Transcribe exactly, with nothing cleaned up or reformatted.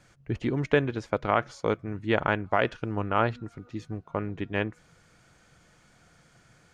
Durch die Umstände des Vertrags sollten wir einen weiteren Monarchen von diesem Kontinent